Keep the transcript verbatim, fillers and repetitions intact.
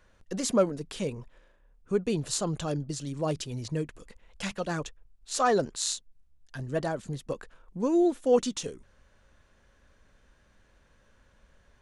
At this moment the king, who had been for some time busily writing in his notebook, cackled out, "Silence!" and read out from his book, Rule forty-two.